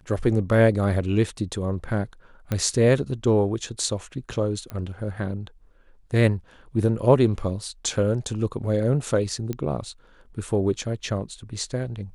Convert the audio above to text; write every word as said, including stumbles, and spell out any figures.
Dropping the bag I had lifted to unpack, I stared at the door which had softly closed under her hand. Then, with an odd impulse, turned to look at my own face in the glass, before which I chanced to be standing.